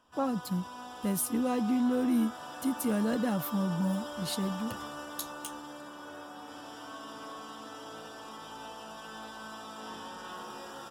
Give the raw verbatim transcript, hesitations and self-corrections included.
apá ọ̀tún tẹ̀síwájú lórí títì ọlọ́dà fún ọgbọ̀n ìṣẹ́jú.